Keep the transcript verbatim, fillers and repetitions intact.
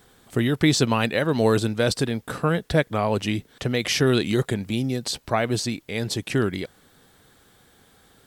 For your peace of mind, Evermore is invested in current technology to make sure that your convenience, privacy, and security